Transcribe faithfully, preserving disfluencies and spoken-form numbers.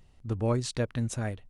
The boys stepped inside.